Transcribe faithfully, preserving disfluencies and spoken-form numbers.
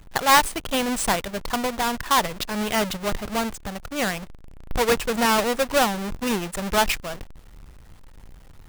At last we came in sight of a tumble-down cottage on the edge of what had once been a clearing, but which was now overgrown with weeds and brushwood.